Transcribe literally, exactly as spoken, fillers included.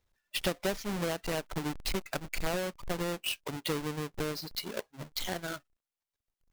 Stattdessen lehrte er Politik am Carroll College und der University of Montana.